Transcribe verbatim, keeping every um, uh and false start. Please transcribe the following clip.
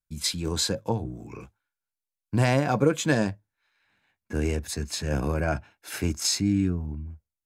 Jícího se ohůl. Ne, a proč ne? To je přece hora Ficium.